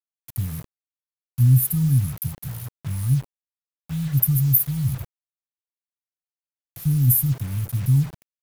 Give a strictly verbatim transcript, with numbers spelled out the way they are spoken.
Now, you still may not get that. Why? Because we're flawed. Plain and simple, if you don't